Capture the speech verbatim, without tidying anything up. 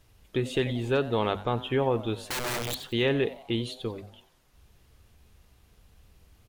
Spécialisa dans la peinture de scènes industrielles et historiques.